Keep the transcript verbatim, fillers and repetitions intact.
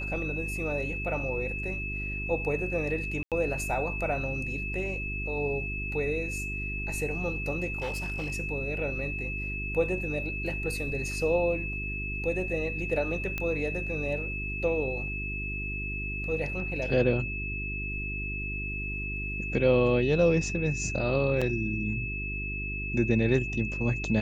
caminando encima de ellos para moverte, o puedes detener el tiempo de las aguas para no hundirte, o puedes hacer un montón de cosas con ese poder realmente. Puedes detener la explosión del sol, puedes detener, literalmente podrías detener todo. Podrías congelar. Claro. Pero yo lo hubiese pensado el detener el tiempo más que nada.